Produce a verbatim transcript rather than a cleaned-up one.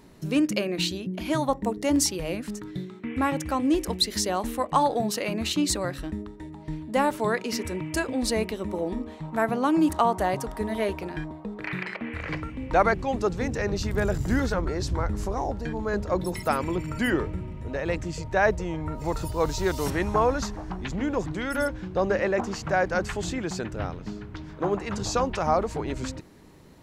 windenergie heel wat potentie heeft, maar het kan niet op zichzelf voor al onze energie zorgen. Daarvoor is het een te onzekere bron waar we lang niet altijd op kunnen rekenen. Daarbij komt dat windenergie wellicht duurzaam is, maar vooral op dit moment ook nog tamelijk duur. De elektriciteit die wordt geproduceerd door windmolens is nu nog duurder dan de elektriciteit uit fossiele centrales. En om het interessant te houden voor investeerders